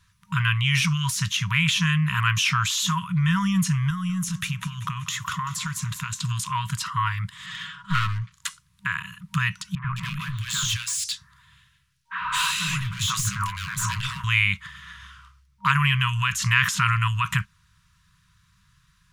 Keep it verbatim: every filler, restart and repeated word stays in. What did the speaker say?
an unusual situation, and I'm sure so millions and millions of people go to concerts and festivals all the time. Um, uh, but, you know, it was just, it was just absolutely, I don't even know what's next. I don't know what could